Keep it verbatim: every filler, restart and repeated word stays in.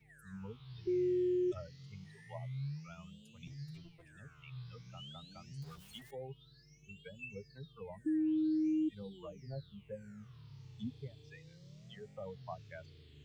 mostly uh, came to Hawaii around twenty eighteen, I think. You know, got, got, got people who've been listeners for a long time, you know, writing us and saying, you can't say this. Your Star Wars podcast